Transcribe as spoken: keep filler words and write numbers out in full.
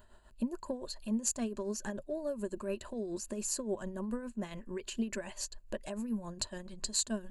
In the court, in the stables, and all over the great halls they saw a number of men richly dressed, but every one turned into stone.